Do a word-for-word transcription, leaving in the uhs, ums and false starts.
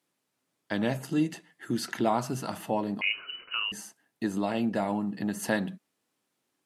An athlete whose glasses are falling off his face is lying down in a sandpit.